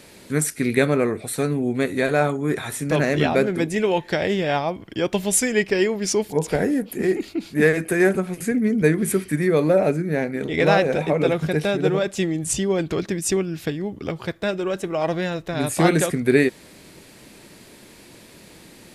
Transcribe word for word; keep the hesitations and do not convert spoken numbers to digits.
ماسك الجمل ولا الحصان وما... يا لهوي، حاسس ان انا طب ايام يا عم البدو. مدينة واقعية يا عم، يا تفاصيلك يا يوبي سوفت. واقعية ايه؟ يا انت يا تفاصيل مين ده؟ يوبي سوفت دي والله العظيم يعني، يا جدع، انت لا حول انت ولا لو قوة خدتها الا بالله. دلوقتي من سيوة، انت قلت من سيوة للفيوم، لو خدتها دلوقتي بالعربية هت- من سيوة هتعدي أك... لاسكندرية.